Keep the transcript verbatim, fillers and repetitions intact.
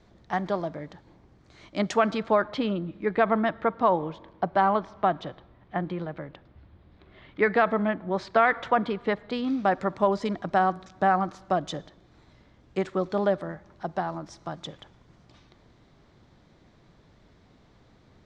and delivered. In twenty fourteen, your government proposed a balanced budget and delivered. Your government will start twenty fifteen by proposing a balanced budget. It will deliver a balanced budget.